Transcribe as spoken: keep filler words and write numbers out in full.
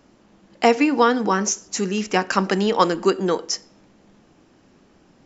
everyone wants to leave their company on a good note